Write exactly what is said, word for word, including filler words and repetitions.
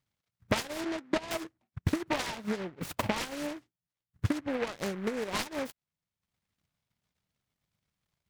Back in the day, people out here was crying. People were in need. I didn't